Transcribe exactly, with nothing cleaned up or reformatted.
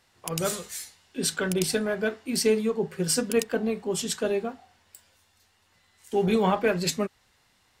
अगर इस कंडीशन में अगर इस एरिया को फिर से ब्रेक करने की कोशिश करेगा तो भी वहां पे एडजस्टमेंट